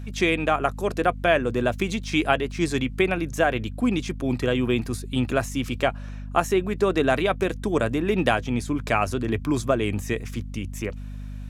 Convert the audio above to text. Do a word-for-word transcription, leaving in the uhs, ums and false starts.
vicenda, la Corte d'Appello della F I G C ha deciso di penalizzare di quindici punti la Juventus in classifica, a seguito della riapertura delle indagini sul caso delle plusvalenze fittizie.